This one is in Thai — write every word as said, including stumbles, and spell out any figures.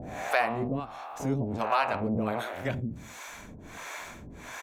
แฟนนี่ก็ซื้อของชาวบ้านจากบนดอยมาเหมือนกัน